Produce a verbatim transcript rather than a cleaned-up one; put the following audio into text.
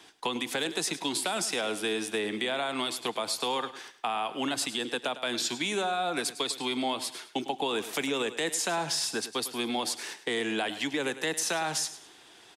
con diferentes circunstancias, desde enviar a nuestro pastor a una siguiente etapa en su vida. Después tuvimos un poco de frío de Texas, después tuvimos eh, la lluvia de Texas.